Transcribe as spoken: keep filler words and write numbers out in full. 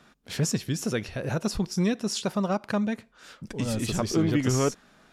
Ich weiß nicht, wie ist das eigentlich? Hat das funktioniert, das Stefan Raab Comeback? Oder ich ich habe irgendwie gehört,